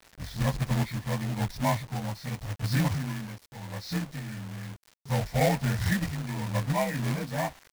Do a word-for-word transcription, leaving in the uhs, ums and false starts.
סדרת כתבות שנקרא דירוג העוצמה, שכל מעשרת הרכזים הכי גדולים בהיסטוריה, והסרטים, וההופעות הכי בכי גדולות, והגמרים, באמת זה היה